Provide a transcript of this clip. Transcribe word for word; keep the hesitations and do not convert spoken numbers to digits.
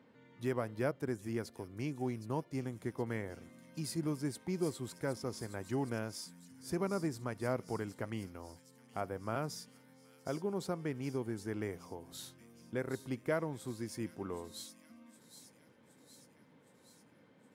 Llevan ya tres días conmigo y no tienen que comer, y si los despido a sus casas en ayunas, se van a desmayar por el camino. Además, algunos han venido desde lejos. Le replicaron sus discípulos: